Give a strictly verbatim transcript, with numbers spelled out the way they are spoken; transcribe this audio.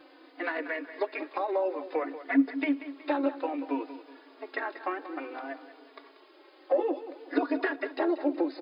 And I went looking all over for an empty telephone booth. I can't find one now. Oh, look at that, the telephone booth.